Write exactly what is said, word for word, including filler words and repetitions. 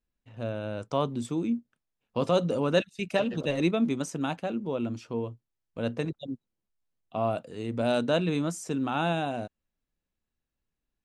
آه، طه الدسوقي. هو طه الد- هو ده اللي فيه كلب تقريبا، بيمثل معاه كلب ولا مش هو؟ ولا التاني ده؟ اه، يبقى ده اللي بيمثل معاه.